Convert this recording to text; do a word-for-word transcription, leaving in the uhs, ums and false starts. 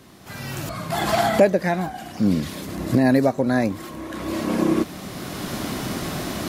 tới từ khăn á. Ừ. Nè, đi ba con này.